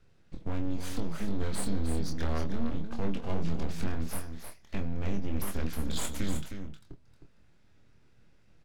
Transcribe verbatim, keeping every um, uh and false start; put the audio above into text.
When you fulfill your sin in his garden, he called over the fence and made himself understood.